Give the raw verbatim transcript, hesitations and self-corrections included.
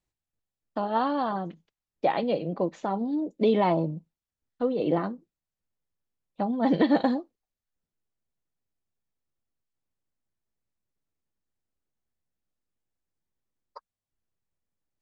Có trải nghiệm cuộc sống đi làm thú vị lắm, giống mình.